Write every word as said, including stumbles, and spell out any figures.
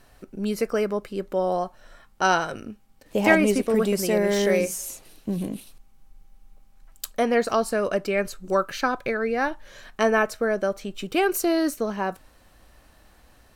music label people, um, they had various music people producers. Within the industry. Mm-hmm. And there's also a dance workshop area, and that's where they'll teach you dances. They'll have